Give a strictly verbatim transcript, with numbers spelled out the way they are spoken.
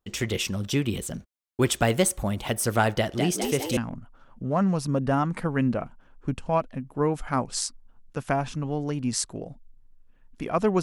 traditional Judaism, which by this point had survived at least fifty. One was Madame Carinda, who taught at Grove House, the fashionable ladies' school. The other was